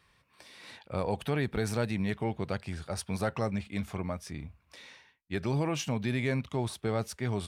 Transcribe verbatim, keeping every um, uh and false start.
o ktorej prezradím niekoľko takých aspoň základných informácií. Je dlhoročnou dirigentkou spevackého